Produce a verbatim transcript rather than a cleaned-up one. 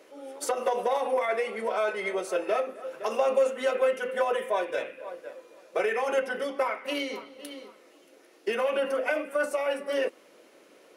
Sallallahu alayhi wa alihi wa sallam. Allah goes, we are going to purify them. But in order to do ta'qeed, in order to emphasize this,